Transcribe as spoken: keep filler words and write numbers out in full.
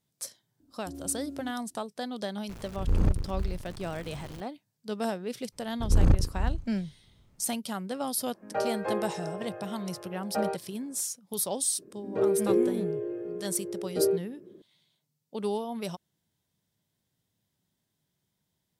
sköta sig på den här anstalten och den har inte varit mottaglig för att göra det heller. Då behöver vi flytta den av säkerhetsskäl. Mm. Sen kan det vara så att klienten behöver ett behandlingsprogram som inte finns hos oss på anstalten mm. den sitter på just nu. Och då om vi har